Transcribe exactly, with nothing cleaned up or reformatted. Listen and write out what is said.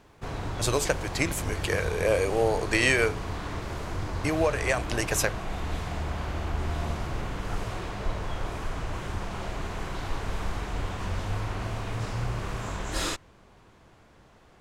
Alltså de släpper till för mycket. Och det är ju... I år är jag inte lika säker.